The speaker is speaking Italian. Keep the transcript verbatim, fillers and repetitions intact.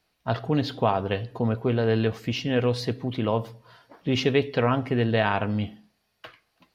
Alcune squadre, come quella delle Officine Rosse Putilov, ricevettero anche delle armi.